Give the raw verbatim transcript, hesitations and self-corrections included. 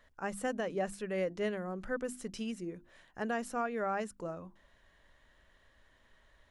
I said that yesterday at dinner on purpose to tease you, and I saw your eyes glow.